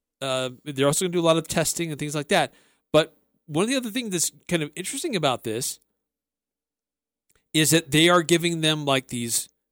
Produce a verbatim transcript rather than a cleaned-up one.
Uh, they're also going to do a lot of testing and things like that. But one of the other things that's kind of interesting about this is that they are giving them like these